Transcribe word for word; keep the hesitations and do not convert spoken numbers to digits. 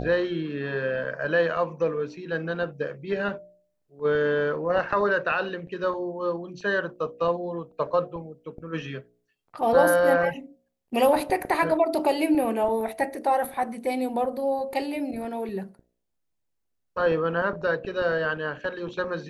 ازاي الاقي افضل وسيله ان انا ابدا بيها، واحاول اتعلم كده ونسير التطور والتقدم والتكنولوجيا. خلاص تمام. ولو احتجت حاجة برضو كلمني، ولو احتجت تعرف حد تاني برضو كلمني وانا اقول لك. طيب انا هبدا كده، يعني هخلي اسامه